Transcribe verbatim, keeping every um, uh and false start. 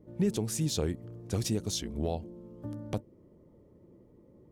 呢一種思緒就好似一個漩渦。